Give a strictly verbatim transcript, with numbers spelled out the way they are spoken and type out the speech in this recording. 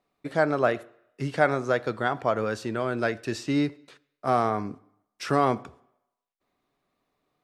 he kind of like he kind of is like a grandpa to us, you know, and like to see um, Trump